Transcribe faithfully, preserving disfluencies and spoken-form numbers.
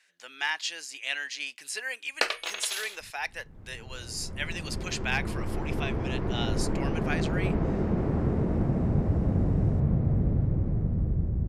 the matches, the energy, considering even considering the fact that it was everything was pushed back for a forty-five minute uh, storm advisory.